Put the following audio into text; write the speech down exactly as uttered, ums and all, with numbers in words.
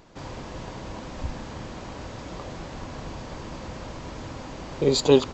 He starts